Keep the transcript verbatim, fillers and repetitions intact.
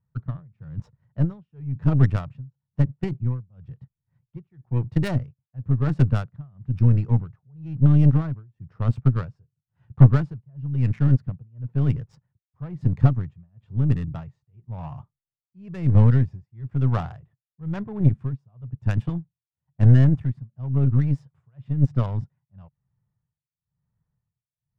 for car insurance, and they'll show you coverage options that fit your budget. Get your quote today at Progressive dot com to join the over twenty-eight million drivers who trust Progressive. Progressive Casualty Insurance Company and Affiliates. Price and coverage match limited by state law. eBay Motors is here for the ride. Remember when you first saw the potential? And then through some elbow grease, fresh installs,